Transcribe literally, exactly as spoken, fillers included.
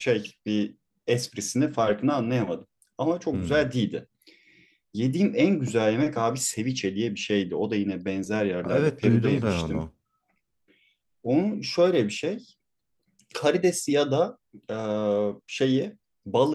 şey bir esprisini, farkını anlayamadım. Ama çok hmm. güzel değildi. Yediğim en güzel yemek abi ceviche diye bir şeydi. O da yine benzer yerlerde. Evet, Peru'da duydum ben yemiştim. onu. Onun şöyle bir şey. Karides ya da e, şeyi balığı